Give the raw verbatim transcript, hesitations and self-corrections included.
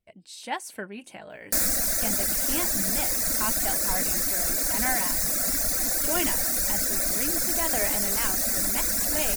just for retailers and the can't-miss cocktail party during N R S. Join us as we bring together and announce the next wave